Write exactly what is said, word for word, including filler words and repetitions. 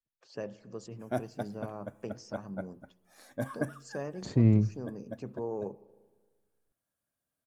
Séries que vocês não precisam pensar muito. Tanto série quanto Sim. filme. Tipo,